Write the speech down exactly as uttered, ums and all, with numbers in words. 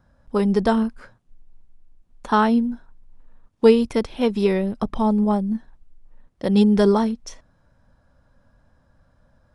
For in the dark, time weighted heavier upon one than in the light.